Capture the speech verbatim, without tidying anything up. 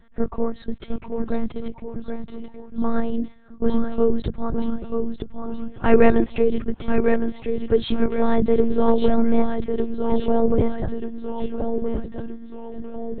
Her course was taken for granted, mine was imposed upon me. I remonstrated with I remonstrated, but she replied that it was all well met, that it was all well with, that it was all well with.